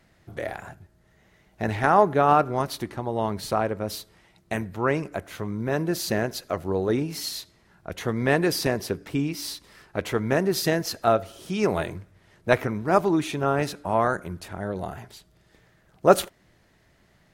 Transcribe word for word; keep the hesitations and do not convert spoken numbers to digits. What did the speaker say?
bad. And how God wants to come alongside of us and bring a tremendous sense of release, a tremendous sense of peace, a tremendous sense of healing that can revolutionize our entire lives. Let's